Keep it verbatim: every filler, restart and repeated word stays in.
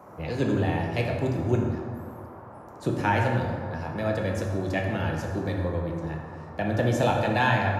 เนี่ยก็คือดูแลให้กับผู้ถือหุ้นสุดท้ายเสมอนะครับไม่ว่าจะเป็นสกูแจ็คมาหรือสกูเบนโฮโรวิชนะแต่มันจะมีสลับกันได้ครับ